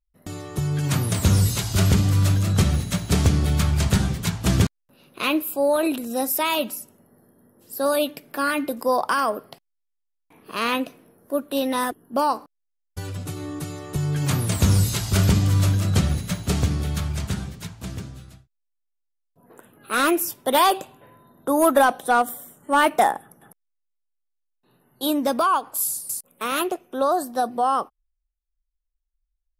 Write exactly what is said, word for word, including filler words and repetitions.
And fold the sides so it can't go out, and put in a box. And spread two drops of water in the box and close the box.